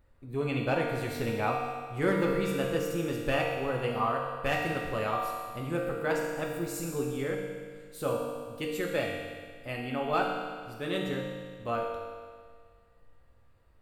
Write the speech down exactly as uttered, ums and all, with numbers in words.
doing any better because you're sitting out. You're the reason that this team is back where they are, back in the playoffs, and you have progressed every single year. So get your bag. And you know what? He's been injured, but